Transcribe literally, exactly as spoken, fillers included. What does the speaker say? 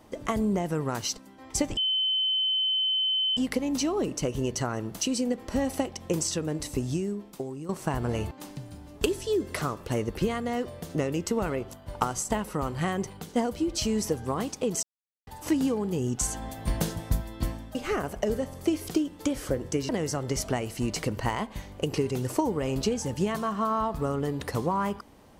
and never rushed, so that you can enjoy taking your time choosing the perfect instrument for you or your family. If you can't play the piano, no need to worry. Our staff are on hand to help you choose the right instrument for your needs. We have over fifty different pianos on display for you to compare, including the full ranges of Yamaha, Roland, Kawai,